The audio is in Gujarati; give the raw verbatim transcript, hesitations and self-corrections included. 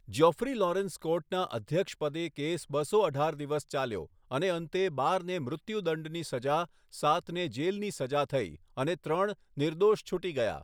જ્યોફ્રી લોરેન્સ કોર્ટના અધ્યક્ષપદે કેસ બસો અઢાર દિવસ ચાલ્યો અને અંતે બારને મૃત્યુદંડની સજા, સાતને જેલની સજા થઈ અને ત્રણ નિર્દોષ છૂટી ગયા.